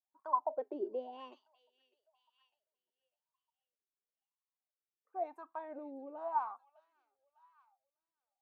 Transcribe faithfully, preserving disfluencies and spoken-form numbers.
ตัวปกติแดใครจะไปรู้ล่ะ